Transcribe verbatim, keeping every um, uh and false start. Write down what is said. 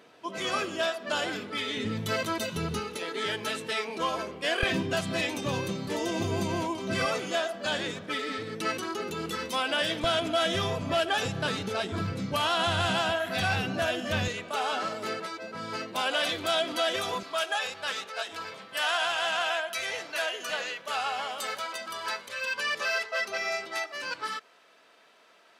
Que hoy hasta el fin, que bienes tengo, que rentas tengo, uh, que hoy hasta el fin. Manay mamayo, manay taytayo, wakanay ay pa. Manay mamayo, manay taytayo, yakinay ay pa.